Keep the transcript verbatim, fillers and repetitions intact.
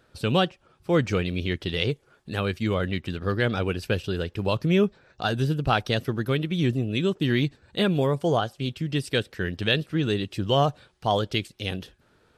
so much for joining me here today. Now, if you are new to the program, I would especially like to welcome you. Uh, this is the podcast where we're going to be using legal theory and moral philosophy to discuss current events related to law, politics, and